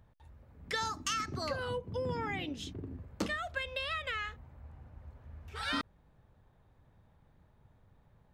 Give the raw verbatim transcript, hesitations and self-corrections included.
Go apple! Go orange! Go banana!